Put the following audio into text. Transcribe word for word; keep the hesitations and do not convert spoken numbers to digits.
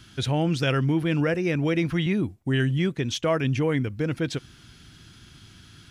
There's homes that are move-in ready and waiting for you, where you can start enjoying the benefits of